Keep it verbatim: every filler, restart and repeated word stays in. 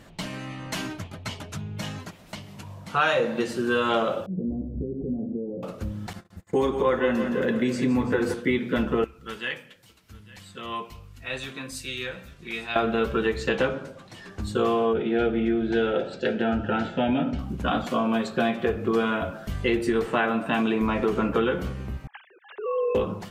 Hi, this is a demonstration of the four quadrant uh, D C motor speed control project. So as you can see here, we have the project setup. So here we use a step down transformer. The transformer is connected to a eight zero five one family microcontroller. So